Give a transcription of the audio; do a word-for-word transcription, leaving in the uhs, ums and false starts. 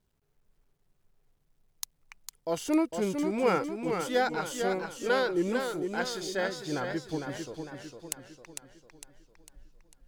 Ɔsono tuntum a otua aso na ne nufu ahyehyɛ gyina bepɔ bi so.